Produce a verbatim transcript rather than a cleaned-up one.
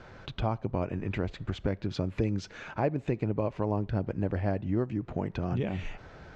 to talk about and interesting perspectives on things I've been thinking about for a long time, but never had your viewpoint on. Yeah.